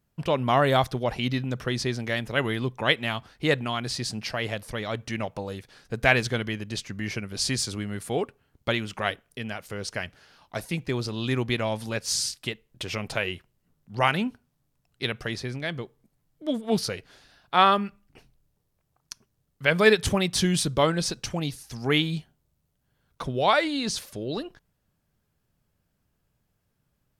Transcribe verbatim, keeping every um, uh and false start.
on Murray after what he did in the preseason game today, where he looked great now. He had nine assists and Trey had three. I do not believe that that is going to be the distribution of assists as we move forward, but he was great in that first game. I think there was a little bit of let's get DeJounte running in a preseason game, but we'll, we'll see. Um, VanVleet at twenty-two, Sabonis at twenty-three. Kawhi is falling.